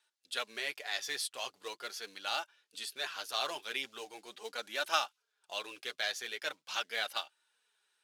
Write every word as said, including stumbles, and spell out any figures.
جب میں ایک ایسے اسٹاک بروکر سے ملا جس نے ہزاروں غریب لوگوں کو دھوکہ دیا تھا اور ان کے پیسے لے کر بھاگ گیا تھا۔